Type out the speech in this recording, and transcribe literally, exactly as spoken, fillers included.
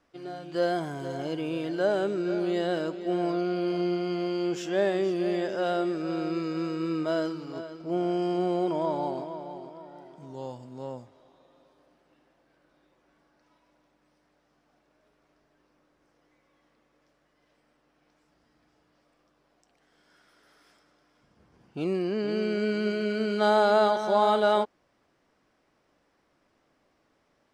الدهر لم يكن شيئا مذكورا. الله الله. إنا خلق